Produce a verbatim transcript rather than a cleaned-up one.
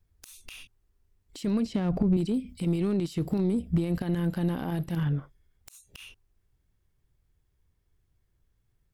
Kimu kyakubiri emirundi kikumi byenkanankana ataano.